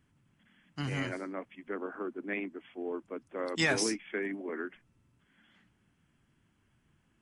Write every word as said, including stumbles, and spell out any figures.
Mm-hmm. And I don't know if you've ever heard the name before, but uh, yes. Billy Fay Woodard.